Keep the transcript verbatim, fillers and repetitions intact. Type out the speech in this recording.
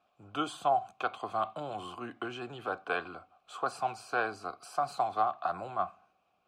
deux cent quatre-vingt-onze rue Eugénie Vatel, soixante-seize, cinq cent vingt à Montmain